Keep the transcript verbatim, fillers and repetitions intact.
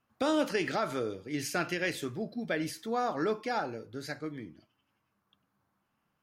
Peintre et graveur, il s'intéresse beaucoup à l'histoire locale de sa commune.